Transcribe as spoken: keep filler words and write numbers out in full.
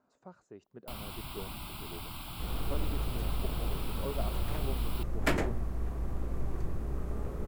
aus Fachsicht mit einer Diplom-Psychologin. Heute geht es um eure Erfahrungen mit Depressionen.